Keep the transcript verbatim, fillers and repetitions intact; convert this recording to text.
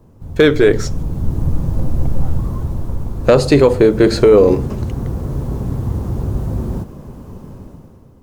Philpix. Lass dich auf Philpix hören.